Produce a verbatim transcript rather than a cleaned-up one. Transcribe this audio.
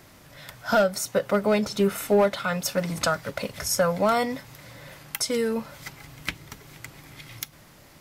hooves, but we're going to do four times for these darker pinks. So one, two,